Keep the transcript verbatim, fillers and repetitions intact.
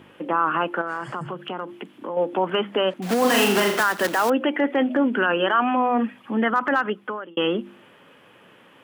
Da, hai că asta a fost chiar o, o poveste bună inventată, dar uite că se întâmplă. Eram undeva pe la Victoriei